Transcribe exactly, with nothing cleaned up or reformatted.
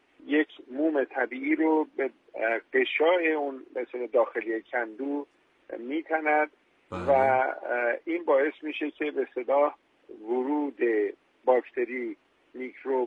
یک موم طبیعی رو به قشای اون مثل داخلی کندو میتند و این باعث میشه که به اصطلاح ورود باکتری، میکروب